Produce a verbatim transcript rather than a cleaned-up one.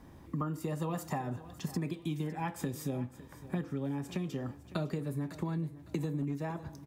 Burn C S O S tab, just to make it easier to access, so that's a really nice change here. Okay, this next one is in the News app.